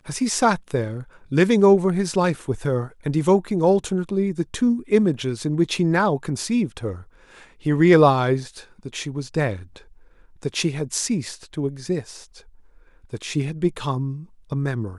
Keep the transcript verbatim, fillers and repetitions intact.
As he sat there, living over his life with her and evoking alternately the two images in which he now conceived her, he realized that she was dead, that she had ceased to exist, that she had become a memory.